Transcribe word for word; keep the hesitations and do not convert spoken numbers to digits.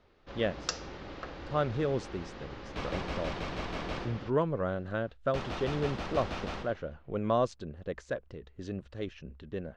Yes, time heals these things, Drake thought, and Romoran had felt a genuine flush of pleasure when Marsden had accepted his invitation to dinner.